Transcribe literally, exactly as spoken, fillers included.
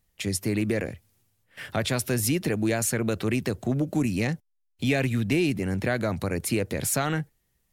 acestei eliberări. Această zi trebuia sărbătorită cu bucurie, iar iudeii din întreaga împărăție persană